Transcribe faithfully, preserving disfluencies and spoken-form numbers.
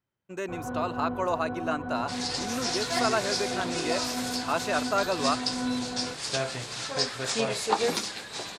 ಮುಂದೆ ನಿಮ್ ಸ್ಟಾಲ್ ಹಾಕೊಳ್ಳೋ ಹಾಗಿಲ್ಲ ಅಂತ ಇನ್ನು ಎಷ್ಟು ಸಲ ಹೇಳ್ಬೇಕು ನಾನು ನಿಮ್ಗೆ? ಭಾಷೆ ಅರ್ಥ ಆಗಲ್ವಾ?